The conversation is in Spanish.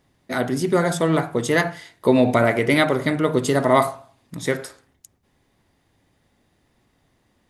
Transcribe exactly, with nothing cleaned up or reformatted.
Al principio haga solo las cocheras como para que tenga, por ejemplo, cochera para abajo, ¿no es cierto?